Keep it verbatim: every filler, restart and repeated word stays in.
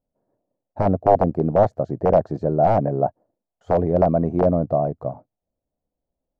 Hän kuitenkin vastasi teräksisellä äänellä, se oli elämäni hienointa aikaa.